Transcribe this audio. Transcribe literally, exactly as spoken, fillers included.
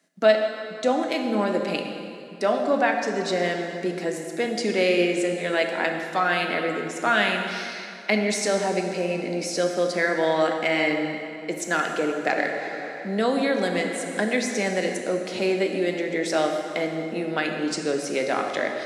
But don't ignore the pain. Don't go back to the gym because it's been two days and you're like, I'm fine, everything's fine, and you're still having pain and you still feel terrible and it's not getting better. Know your limits. Understand that it's okay that you injured yourself and you might need to go see a doctor.